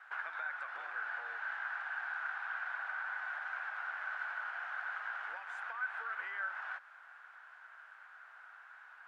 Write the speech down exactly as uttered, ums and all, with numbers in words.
Come back to Hunter, Cole. Rough spot for him here.